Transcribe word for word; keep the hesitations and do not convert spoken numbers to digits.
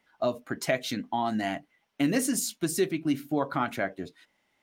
of protection on that. And this is specifically for contractors.